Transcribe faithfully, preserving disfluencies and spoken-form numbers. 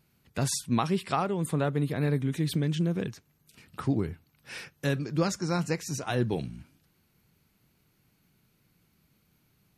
Das mache ich gerade und von daher bin ich einer der glücklichsten Menschen der Welt. Cool. Ähm, du hast gesagt, sechstes Album.